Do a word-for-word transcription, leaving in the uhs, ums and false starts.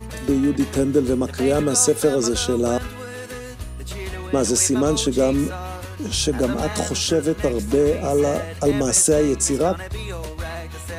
ביהודית הנדל ומקריאה מהספר הזה שלה. מה, זה סימן שגם, שגם את חושבת הרבה על, על מעשה היצירה?